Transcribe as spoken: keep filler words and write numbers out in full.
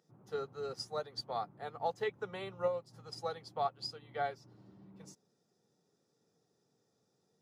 to the sledding spot. And I'll take the main roads to the sledding spot just so you guys can see.